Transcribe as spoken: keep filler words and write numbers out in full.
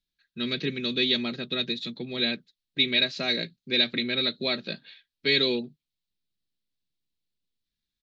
No me terminó de llamar tanto la atención como la primera saga, de la primera a la cuarta. Pero